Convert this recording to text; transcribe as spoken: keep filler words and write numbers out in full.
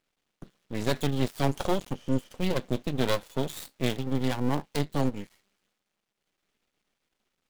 Les ateliers centraux sont construits à côté de la fosse et régulièrement étendus.